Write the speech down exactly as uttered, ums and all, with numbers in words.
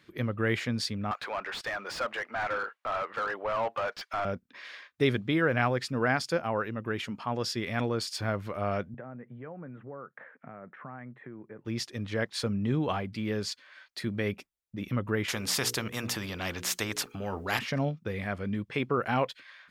immigration seem not to understand the subject matter uh, very well. But uh, David Bier and Alex Nowrasteh, our immigration policy analysts, have uh, done yeoman's work uh, trying to at least inject some new ideas to make the immigration system into the United States more rational. They have a new paper out